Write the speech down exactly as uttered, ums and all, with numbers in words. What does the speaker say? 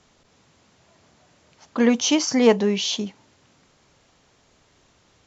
включи следующий